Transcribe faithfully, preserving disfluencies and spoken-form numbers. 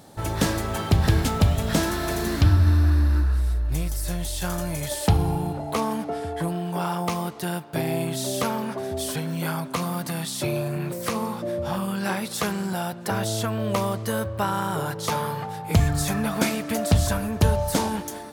你曾像一束光，融化我的悲伤，炫耀过的幸福，后来成了打向我的巴掌。以前的回忆变成上瘾的痛。